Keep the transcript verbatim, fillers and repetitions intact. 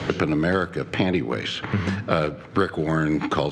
in America, pantywaist. Mm-hmm. uh, Rick Warren called